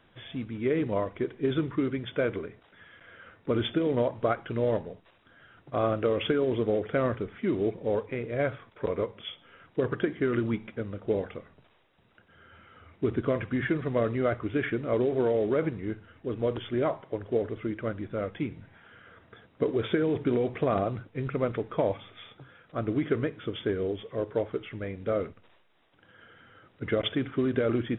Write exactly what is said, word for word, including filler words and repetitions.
C B A market is improving steadily, but is still not back to normal, and our sales of alternative fuel, or A F, products were particularly weak in the quarter. With the contribution from our new acquisition, our overall revenue was modestly up on quarter three twenty thirteen, but with sales below plan, incremental costs, and a weaker mix of sales, our profits remain down. Adjusted fully diluted